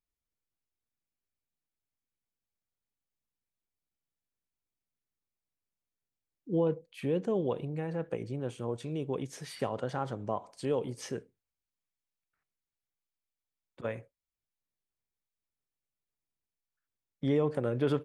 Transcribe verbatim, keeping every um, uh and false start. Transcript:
我觉得我应该在北京的时候经历过一次小的沙尘暴，只有一次。对，也有可能就是